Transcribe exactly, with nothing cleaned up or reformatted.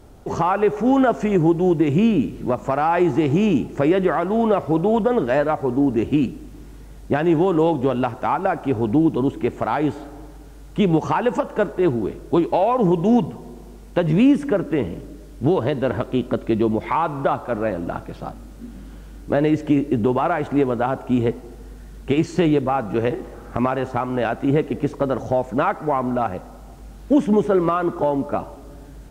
खालिफून फी हुदूदिही व फराइज़िही फयजअलून हुदूदन गैर हुदूदिही, यानी वो लोग जो अल्लाह ताला की हुदूद और उसके फ़राइज़ की मुखालफत करते हुए कोई और हुदूद तजवीज़ करते हैं, वो हैं दर हकीकत के जो मुहाद्दा कर रहे हैं अल्लाह के साथ। मैंने इसकी दोबारा इसलिए वजाहत की है कि इससे ये बात जो है हमारे सामने आती है कि किस कदर खौफनाक मामला है उस मुसलमान कौम का